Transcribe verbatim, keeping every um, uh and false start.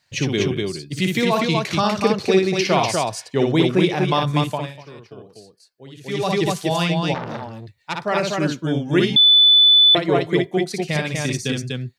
builders. If you feel like you can't completely trust your weekly and monthly financial reports, or you feel like you're flying blind, Apparatus will re- your QuickBooks accounting system